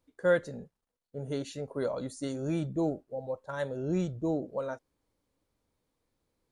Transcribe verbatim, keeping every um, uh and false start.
curtain in Haitian Creole. You say rideau one more time, rideau one last